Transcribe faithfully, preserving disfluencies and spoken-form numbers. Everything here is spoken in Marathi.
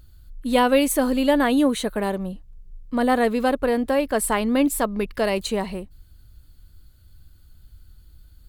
यावेळी सहलीला नाही येऊ शकणार मी. मला रविवारपर्यंत एक असाइनमेंट सबमिट करायची आहे.